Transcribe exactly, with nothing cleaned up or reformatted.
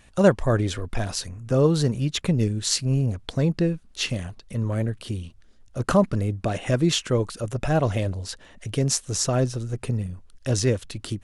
Other parties were passing, those in each canoe singing a plaintive chant in minor key, accompanied by heavy strokes of the paddle handles against the sides of the canoe, as if to keep